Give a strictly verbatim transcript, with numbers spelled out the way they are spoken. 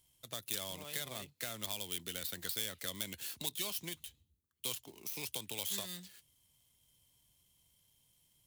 takia on moi, kerran moi. käynyt Halloween-bileissä, enkä sen jälkeen on mennyt. Mutta jos nyt, tuossa susta on tulossa... Mm.